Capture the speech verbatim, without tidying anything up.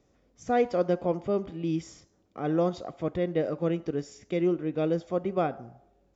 sites on the confirmed list are launched for tender according to the schedule regardless for demand